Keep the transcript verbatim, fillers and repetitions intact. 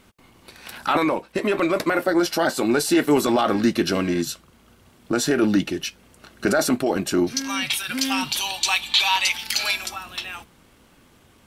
I don't know. Hit me up. And matter of fact, let's try some. Let's see if it was a lot of leakage on these. Let's hear the leakage, because that's important too.